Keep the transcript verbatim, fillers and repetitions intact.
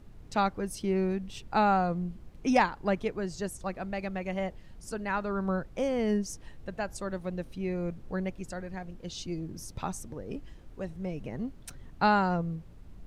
talk was huge. Um, yeah, like it was just like a mega, mega hit. So now the rumor is that that's sort of when the feud, where Nicki started having issues possibly with Megan. Um,